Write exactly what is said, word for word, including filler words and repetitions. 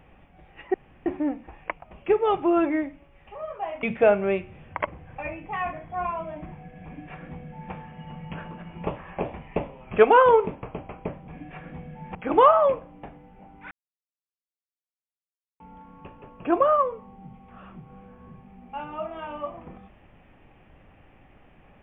Come on, Booger. Come on, baby. You come to me. Are you tired of crawling? Come on. Come on. Come on. Oh, no.